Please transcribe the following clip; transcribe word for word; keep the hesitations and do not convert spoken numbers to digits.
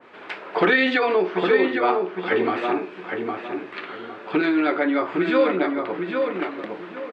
これ以上の不条理はありません。この世の中には不条理なこと、不条理なこと。